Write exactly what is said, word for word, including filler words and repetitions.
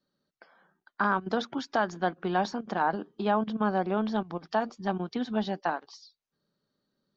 A ambdós costats del pilar central hi ha uns medallons envoltats de motius vegetals.